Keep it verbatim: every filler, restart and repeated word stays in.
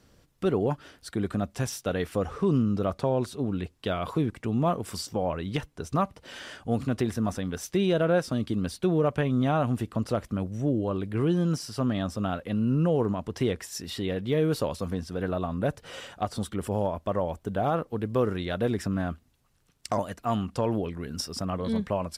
då skulle kunna testa dig för hundratals olika sjukdomar och få svar jättesnabbt. Och hon knöt till sig en massa investerare som gick in med stora pengar. Hon fick kontrakt med Walgreens som är en sån här enorm apotekskedja i U S A som finns över hela landet. Att hon skulle få ha apparater där, och det började liksom med ja, ett antal Walgreens, och sen hade de mm. som plan att